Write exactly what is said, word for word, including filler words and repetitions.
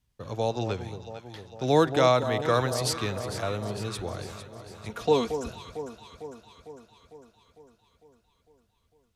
of all the living. The Lord God made garments of skin for Adam and his wife, and clothed them.